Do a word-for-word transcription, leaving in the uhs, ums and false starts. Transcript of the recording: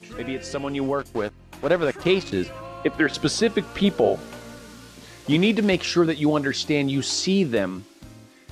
maybe it's someone you work with, whatever the case is, if they're specific people, you need to make sure that you understand you see them